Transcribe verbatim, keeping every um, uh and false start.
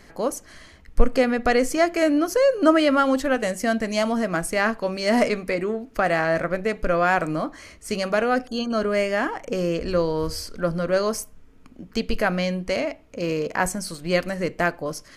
porque me parecía que, no sé, no me llamaba mucho la atención, teníamos demasiadas comidas en Perú para de repente probar, ¿no? Sin embargo, aquí en Noruega, eh, los, los noruegos típicamente eh, hacen sus viernes de tacos.